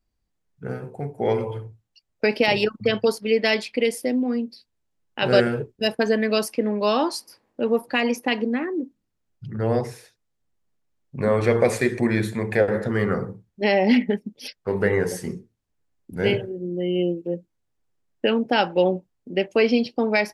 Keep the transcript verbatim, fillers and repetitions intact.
É, eu concordo. Porque aí eu tenho a possibilidade de crescer muito. Agora, se eu É, vai fazer um negócio que não gosto, eu vou ficar ali estagnado. nossa. Não, já passei por isso, não quero também não. É, Tô bem assim, né? beleza. Então tá bom. Depois a gente conversa